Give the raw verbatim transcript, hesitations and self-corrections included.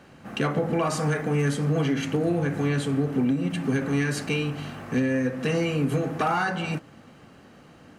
Que a população reconheça um bom gestor, reconheça um bom político, reconheça quem é, tem vontade